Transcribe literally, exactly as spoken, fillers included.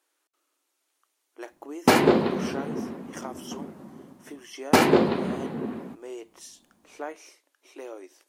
Lecwydd, Rwsiaidd, Uchafswm, Ffiwsiaidd, Mên, Mêts, Lleill, Lleoedd.